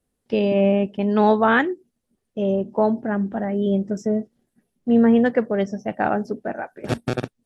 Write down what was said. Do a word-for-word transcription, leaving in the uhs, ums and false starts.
que, que no van, eh, compran para ahí. Entonces, me imagino que por eso se acaban súper rápido.